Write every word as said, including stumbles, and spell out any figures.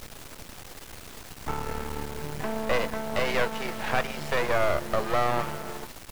Hey, hey, yo, Keith, how do you say uh, alone